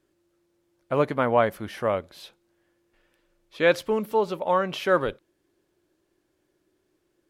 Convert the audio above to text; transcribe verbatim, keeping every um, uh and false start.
I look at my wife, who shrugs. She had spoonfuls of orange sherbet.